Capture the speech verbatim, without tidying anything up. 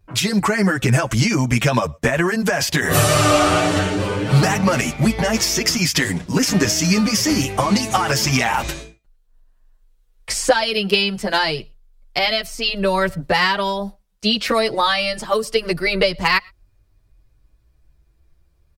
Jim Cramer can help you become a better investor. Mad Money, weeknights six Eastern. Listen to C N B C on the Odyssey app. Exciting game tonight. N F C North battle. Detroit Lions hosting the Green Bay Packers.